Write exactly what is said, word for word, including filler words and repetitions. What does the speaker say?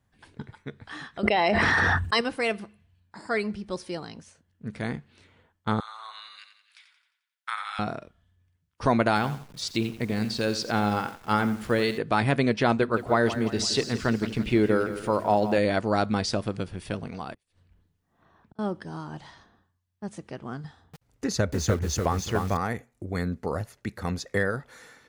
Okay. I'm afraid of hurting people's feelings. Okay. Um, uh, Chromodile, Steve, again, says, uh, I'm afraid by having a job that requires me to sit in front of a computer for all day, I've robbed myself of a fulfilling life. Oh, God. That's a good one. This episode is sponsored by When Breath Becomes Air.